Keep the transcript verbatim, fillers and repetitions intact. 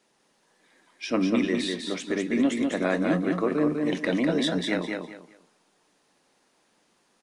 Son miles los peregrinos que cada año recorren el Camino de Santiago.